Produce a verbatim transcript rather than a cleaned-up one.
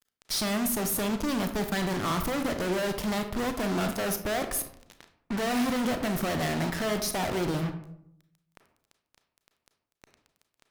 chance of same thing. If they find an author that they really connect with and love those books, go ahead and get them for them. Encourage that reading.